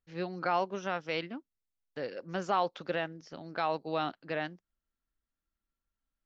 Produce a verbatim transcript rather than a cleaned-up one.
Vi um galgo já velho, de- mas alto, grande, um galgo a- grande.